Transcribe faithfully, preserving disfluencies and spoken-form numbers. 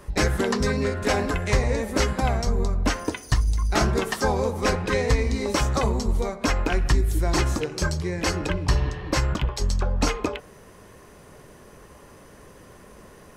Every minute and every hour, and before the day is over, I give thanks again.